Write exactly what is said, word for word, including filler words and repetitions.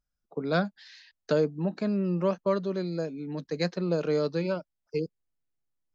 كلها. طيب ممكن نروح برضو لل- للمنتجات الرياضية.